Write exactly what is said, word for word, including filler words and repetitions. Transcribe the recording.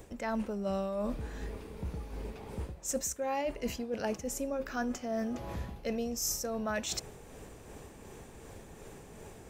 down below. Subscribe if you would like to see more content. It means so much to